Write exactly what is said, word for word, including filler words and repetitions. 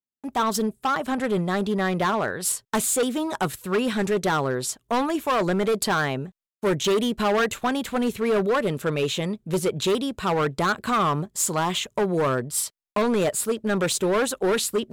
one thousand five hundred ninety-nine dollars, a saving of three hundred dollars, only for a limited time. For J D Power twenty twenty-three award information, visit j d power dot com slash awards. Only at Sleep Number stores or sleep